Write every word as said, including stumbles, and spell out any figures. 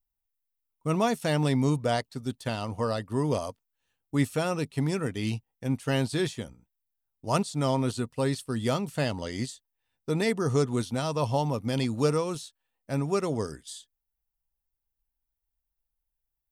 When my family moved back to the town where I grew up, we found a community in transition. Once known as a place for young families, the neighborhood was now the home of many widows and widowers.